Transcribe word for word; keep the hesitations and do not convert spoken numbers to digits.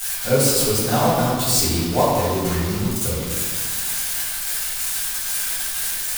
Ursus was now about to see what they were bringing with them.